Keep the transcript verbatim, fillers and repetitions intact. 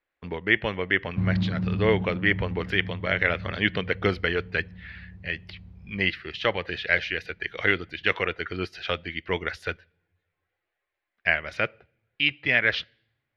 B pontból B pontból megcsináltad a dolgokat, B pontból C pontba el kellett volna jutnod, de közben jött egy, egy négyfős csapat, és elsüllyesztették a hajódat, és gyakorlatilag az összes addigi progresszed elveszett. Itt ilyenre